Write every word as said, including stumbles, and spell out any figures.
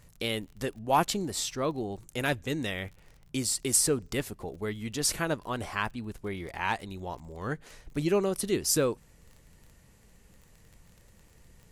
And the, watching the struggle, and I've been there, is is so difficult, where you're just kind of unhappy with where you're at and you want more, but you don't know what to do. So